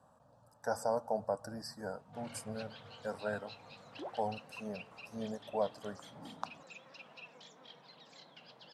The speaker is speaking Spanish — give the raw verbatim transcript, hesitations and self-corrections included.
Casada con Patricia Buchner Herrero, con quien tiene cuatro hijos.